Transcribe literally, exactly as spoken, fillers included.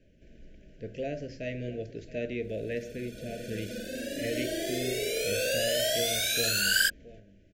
The class assignment was to study about Leslie Charteris, Eric Koo, and Charles Swain.